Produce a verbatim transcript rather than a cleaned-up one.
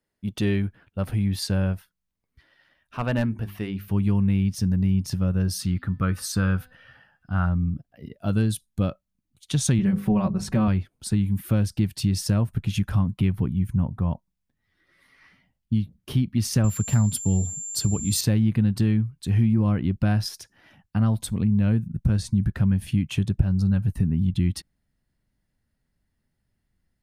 you do, love who you serve. Have an empathy for your needs and the needs of others so you can both serve um, others, but just so you don't fall out of the sky. So you can first give to yourself because you can't give what you've not got. You keep yourself accountable to what you say you're going to do, to who you are at your best, and ultimately know that the person you become in future depends on everything that you do to